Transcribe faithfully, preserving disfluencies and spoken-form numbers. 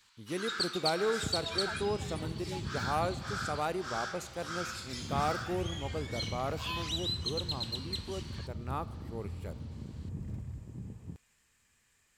ییٚلہِ پرتگالیو سرکٲرۍ طور سمندری جہاز تہٕ سوارِ واپس کرنس اِنکار کوٚر، مۄغل دربارس منٛز ووٚتھ غٲر معموٗلی پٲٹھۍ خطرناک شورشر۔